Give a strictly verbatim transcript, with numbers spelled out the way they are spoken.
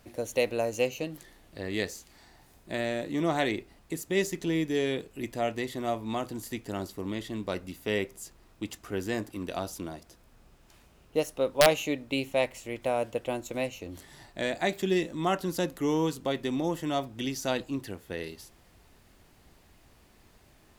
Stabilization? Uh, yes. Uh, you know, Harry, it's basically the retardation of Martin-Stick transformation by defects which present in the austenite. Yes, but why should defects retard the transformation? Uh, actually, martensite grows by the motion of glycyl interface.